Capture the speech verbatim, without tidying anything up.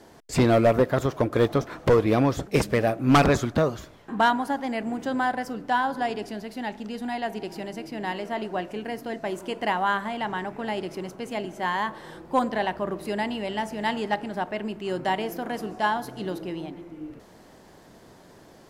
Sin hablar de casos concretos, ¿podríamos esperar más resultados? Vamos a tener muchos más resultados. La Dirección Seccional Quindío es una de las direcciones seccionales, al igual que el resto del país, que trabaja de la mano con la Dirección Especializada contra la Corrupción a nivel nacional, y es la que nos ha permitido dar estos resultados y los que vienen.